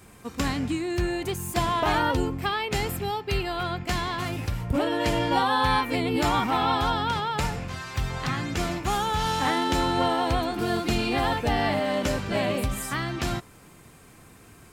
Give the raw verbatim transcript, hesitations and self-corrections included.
When you decide who kindness will be your guide, put a little love in your heart, and the world, and the world will be a better place.